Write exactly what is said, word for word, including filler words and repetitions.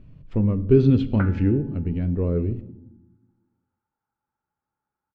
From a business point of view, I began Royal V.